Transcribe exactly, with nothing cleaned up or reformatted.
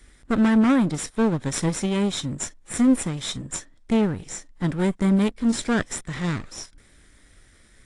But my mind is full of associations, sensations, theories, and with them it constructs the house.